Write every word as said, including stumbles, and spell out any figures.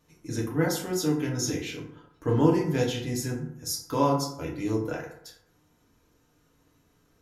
is a grassroots organization promoting veganism as God's ideal diet.